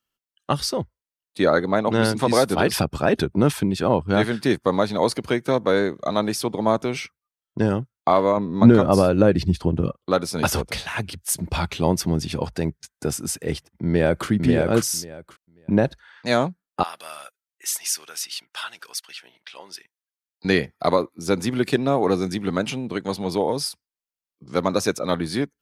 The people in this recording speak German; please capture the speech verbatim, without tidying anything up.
Ach so. Die allgemein auch ein bisschen ne, verbreitet ist. Weit ist. verbreitet, ne, finde ich auch. Ja. Definitiv. Bei manchen ausgeprägter, bei anderen nicht so dramatisch. Ja. Aber man Nö, aber leide ich nicht drunter. Leidest du nicht also drunter. Klar gibt es ein paar Clowns, wo man sich auch denkt, das ist echt mehr creepy mehr, als mehr, mehr. nett. Ja. Aber ist nicht so, dass ich in Panik ausbreche, wenn ich einen Clown sehe. Nee, aber sensible Kinder oder sensible Menschen, drücken wir es mal so aus, wenn man das jetzt analysiert,